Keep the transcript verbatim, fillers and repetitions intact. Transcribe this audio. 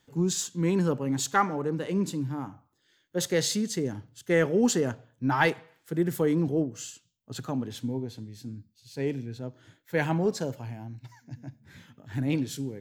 Guds menigheder bringer skam over dem, der ingenting har. Hvad skal jeg sige til jer? Skal jeg rose jer? Nej, for det får ingen ros. Og så kommer det smukke, som vi sådan, så sagde det lidt op. For jeg har modtaget fra Herren. Han er egentlig sur,